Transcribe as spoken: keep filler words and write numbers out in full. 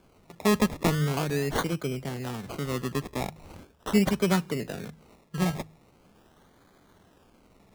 光沢感のあるシルクみたいな素材でできた究極バッグみたいな。